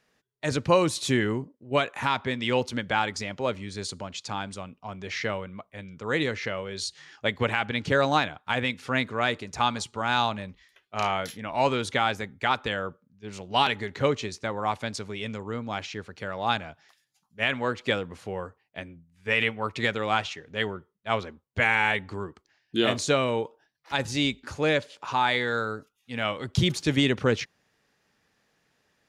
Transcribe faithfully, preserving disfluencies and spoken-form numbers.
as opposed to what happened. The ultimate bad example, I've used this a bunch of times on, on this show and, and the radio show, is like what happened in Carolina. I think Frank Reich and Thomas Brown and, uh, you know, all those guys that got there, there's a lot of good coaches that were offensively in the room last year for Carolina. They hadn't worked together before, and they didn't work together last year. They were, that was a bad group. Yeah. And so I see Cliff hire, you know, or keeps Tavita Pritchard.